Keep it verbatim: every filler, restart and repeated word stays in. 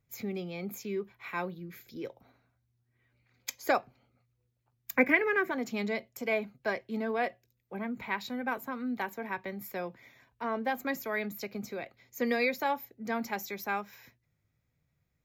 tuning into how you feel. So I kind of went off on a tangent today, but you know what? When I'm passionate about something, that's what happens. So um, that's my story. I'm sticking to it. So know yourself. Don't test yourself.